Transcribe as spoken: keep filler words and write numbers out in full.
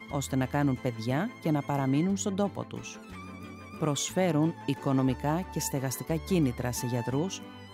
ώστε να κάνουν παιδιά και να παραμείνουν στον τόπο τους. Προσφέρουν οικονομικά και στεγαστικά κίνητρα σε γιατρούς